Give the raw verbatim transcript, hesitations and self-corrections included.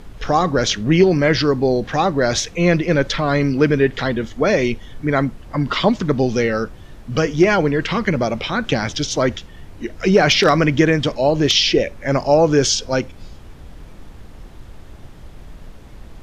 progress, real measurable progress, and in a time limited kind of way. I mean, I'm I'm comfortable there, but yeah, when you're talking about a podcast, it's like, yeah, sure, I'm going to get into all this shit and all this, like,